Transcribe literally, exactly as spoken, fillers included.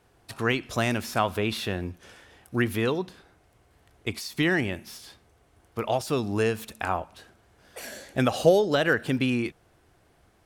great plan of salvation revealed, experienced, but also lived out. And the whole letter can be